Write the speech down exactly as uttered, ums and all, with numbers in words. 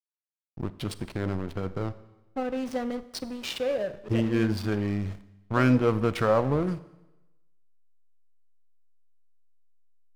with just the can on his head there. Parties are meant to be shared. He is a friend of the traveler.